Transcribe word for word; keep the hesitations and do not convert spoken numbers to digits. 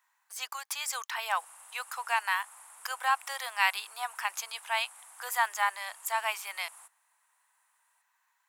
जिगुथि जौथायाव यक्षगानआ गोब्राब दोरोङारि नेमखान्थिनिफ्राय गोजान जानो जागायजेनो।